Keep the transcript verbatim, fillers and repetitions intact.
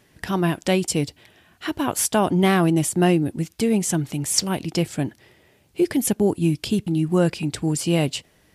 become outdated. How about start now in this moment with doing something slightly different? Who can support you, keeping you working towards the edge?